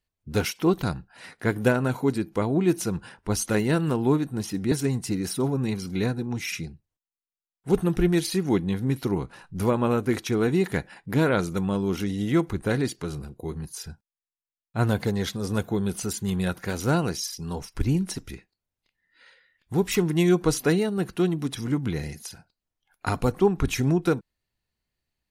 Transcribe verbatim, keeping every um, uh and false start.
Да что там, когда она ходит по улицам, постоянно ловит на себе заинтересованные взгляды мужчин. Вот, например, сегодня в метро два молодых человека, гораздо моложе ее, пытались познакомиться. Она, конечно, знакомиться с ними отказалась, но в принципе... В общем, в нее постоянно кто-нибудь влюбляется. А потом почему-то